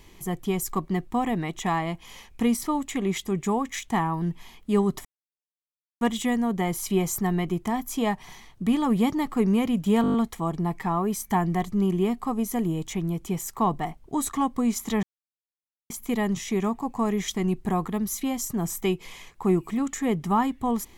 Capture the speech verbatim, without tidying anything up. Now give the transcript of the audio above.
za tjeskobne poremećaje pri sveučilištu Georgetown je utvrđeno da je svjesna meditacija bila u jednakoj mjeri djelotvorna kao i standardni lijekovi za liječenje tjeskobe. U sklopu istraživanja testiran široko korišteni program svjesnosti koji uključuje dva i pol